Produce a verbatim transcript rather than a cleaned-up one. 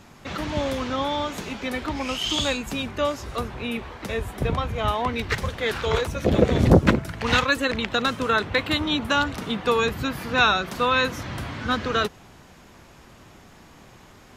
Como unos, y tiene como unos tunelcitos y es demasiado bonito porque todo esto es como una reservita natural pequeñita y todo esto es, o sea, esto es natural.